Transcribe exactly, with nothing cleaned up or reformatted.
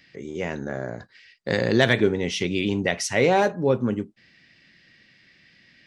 ilyen levegőminőségi index helyett volt mondjuk